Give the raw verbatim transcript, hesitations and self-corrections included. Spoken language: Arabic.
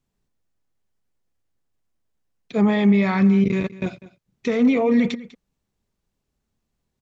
تمام يعني. آه، تاني قول لي كده.